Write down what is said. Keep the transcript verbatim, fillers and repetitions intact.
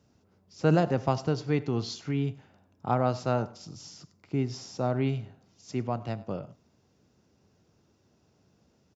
select the fastest way to Sri Arasakesari Sivan Temple